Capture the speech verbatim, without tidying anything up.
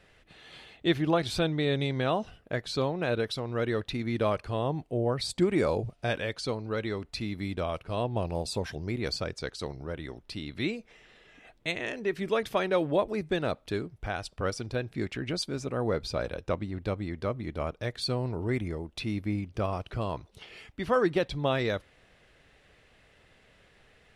If you'd like to send me an email, xzone at x zone radio t v dot com or studio at x zone radio t v dot com, on all social media sites, X Zone Radio T V. And if you'd like to find out what we've been up to, past, present, and future, just visit our website at w w w dot x zone radio t v dot com. Before we get to my... Uh,